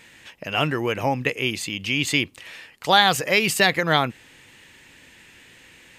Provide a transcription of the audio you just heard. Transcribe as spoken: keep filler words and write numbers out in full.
And Underwood home to A C G C. Class A second round.